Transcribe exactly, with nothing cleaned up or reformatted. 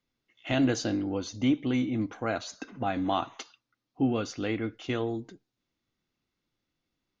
Henderson was deeply impressed by Mott, who was later killed.